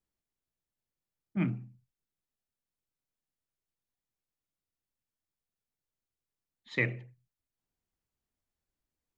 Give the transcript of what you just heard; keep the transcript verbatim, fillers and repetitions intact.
Mm. Sì.